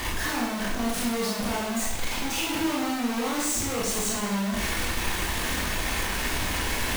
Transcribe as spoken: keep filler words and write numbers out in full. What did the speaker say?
Come, my dears and friends, and take me among the lost spirits this morning.